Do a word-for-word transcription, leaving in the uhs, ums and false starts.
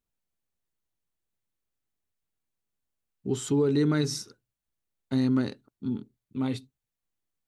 O sul ali, mas, é, mais, mais